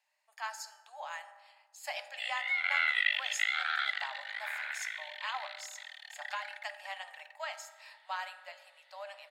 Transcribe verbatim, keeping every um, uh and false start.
ang kasunduan sa empleyadong nag-request ng tinatawag na flexible hours. Sakaling tanggihan ng request, maaaring dalhin ito ng